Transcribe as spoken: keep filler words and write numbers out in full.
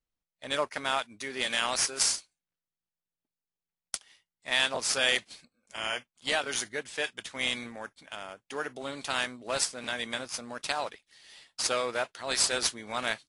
and it'll come out and do the analysis, and it'll say, uh, yeah, there's a good fit between more, uh, door to balloon time less than ninety minutes and mortality. So that probably says we want to